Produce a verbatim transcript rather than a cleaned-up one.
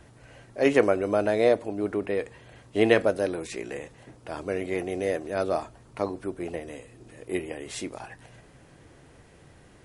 အဲ့ဒီချိန်မှာမြန်မာနိုင်ငံရဲ့ဖွံ့ဖြိုးတိုးတက်ရင်းနဲ့ပတ်သက်လို့ရှိလေဒါအမေရိကန်အနေနဲ့များစွာထောက်ကူပြုပေးနိုင်တဲ့ area တွေရှိပါတယ်